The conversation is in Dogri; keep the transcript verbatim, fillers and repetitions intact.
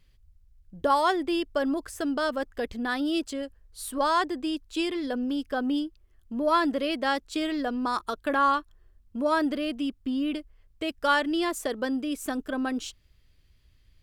डौल दी प्रमुख संभावत कठनाइयें च सोआद दी चिर लम्मी कमी, मुहांदरे दा चिर लम्मा अकड़ाऽ, मुहांदरे दी पीड़ ते कार्निया सरबंधी संक्रमण शामल न।